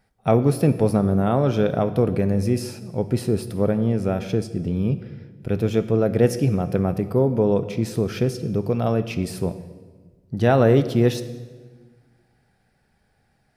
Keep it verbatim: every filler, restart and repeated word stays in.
Augustín poznamenal, že autor Genesis opisuje stvorenie za šesť dní, pretože podľa gréckych matematikov bolo číslo šesť dokonalé číslo. Ďalej tiež